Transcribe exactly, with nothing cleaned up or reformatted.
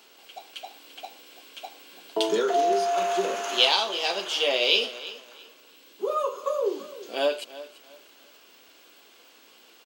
There is a J. Yeah, we have a J. Woohoo! Okay.